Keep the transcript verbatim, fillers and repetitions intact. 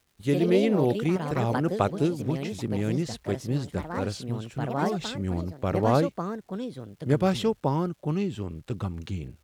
ییٚلہ مےٚ یہ نوکری ترٛاونہٕ پتہٕ وُچھ ز میٲنس پٔتمس دفترس منٛز چھنہٕ کٲنٛسہ میون پرواے، مےٚ باسیوو پان کُنُے زوٚن تہٕ غمگین۔